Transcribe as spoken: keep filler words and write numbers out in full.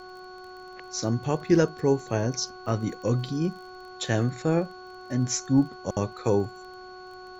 Some popular profiles are the Ogee, Chamfer, and Scoop or Cove.